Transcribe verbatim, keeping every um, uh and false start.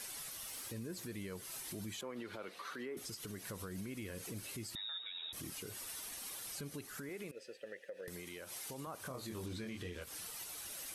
In this video, we'll be showing you how to create system recovery media in case of the future. Simply creating the system recovery media will not cause you to lose any data.